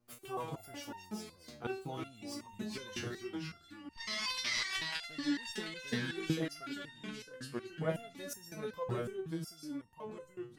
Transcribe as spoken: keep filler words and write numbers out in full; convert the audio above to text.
from officials, employees, users. Whether this is in the public, this is in the public.